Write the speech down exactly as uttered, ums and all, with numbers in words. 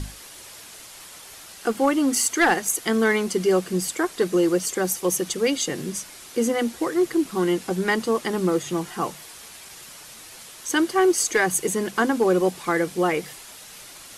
Avoiding stress and learning to deal constructively with stressful situations is an important component of mental and emotional health. Sometimes stress is an unavoidable part of life.